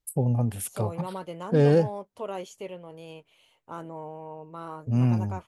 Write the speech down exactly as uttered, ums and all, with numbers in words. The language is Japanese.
そうなんですか。そう、今まで何度えもトライしてるのに、あのーまあ、ー、うなかなかん。